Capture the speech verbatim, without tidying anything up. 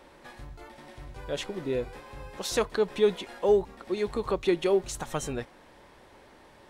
Eu acho que eu mudei. Você é o campeão de... Ou oh, o campeão de... O que você tá fazendo aqui?